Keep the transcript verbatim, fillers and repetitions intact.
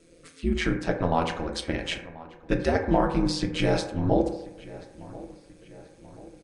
Future technological expansion. The deck markings suggest multiple